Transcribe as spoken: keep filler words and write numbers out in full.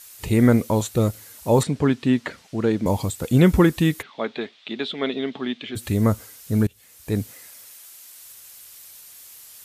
Themen aus der Außenpolitik oder eben auch aus der Innenpolitik. Heute geht es um ein innenpolitisches Thema, nämlich den